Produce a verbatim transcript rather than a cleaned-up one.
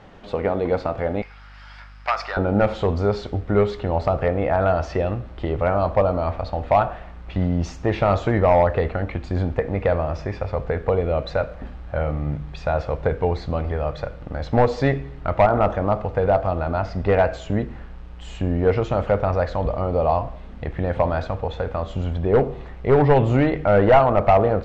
Si tu regardes les gars s'entraîner, je pense qu'il y en a neuf sur dix ou plus qui vont s'entraîner à l'ancienne, qui est vraiment pas la meilleure façon de faire. Puis si tu es chanceux, il va y avoir quelqu'un qui utilise une technique avancée, ça sera peut-être pas les drop sets, euh, puis ça sera peut-être pas aussi bon que les drop sets. Mais ce mois-ci, un programme d'entraînement pour t'aider à prendre la masse gratuit. Il y a juste un frais de transaction de un dollar et puis l'information pour ça est en dessous du vidéo. Et aujourd'hui, euh, hier, on a parlé un